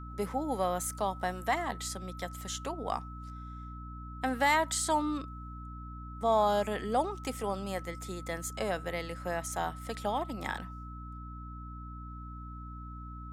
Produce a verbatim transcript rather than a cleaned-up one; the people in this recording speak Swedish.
behov av att skapa en värld som gick att förstå. En värld som var långt ifrån medeltidens överreligiösa förklaringar.